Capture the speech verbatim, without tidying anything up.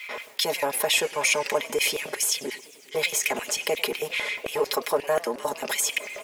qui avait un fâcheux penchant pour les défis impossibles, les risques à moitié calculés et autres promenades au bord d'un précipice.